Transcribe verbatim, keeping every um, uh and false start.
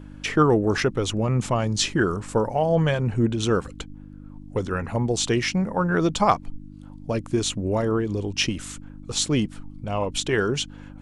hero worship as one finds here for all men who deserve it, whether in humble station or near the top, like this wiry little chief, asleep, now upstairs,